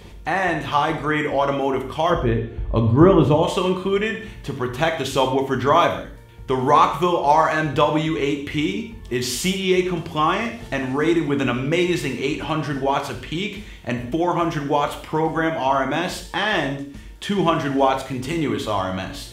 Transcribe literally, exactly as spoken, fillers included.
and high-grade automotive carpet, a grille is also included to protect the subwoofer driver. The Rockville R M W eight P is C E A compliant and rated with an amazing eight hundred watts of peak and four hundred watts program R M S and two hundred watts continuous R M S.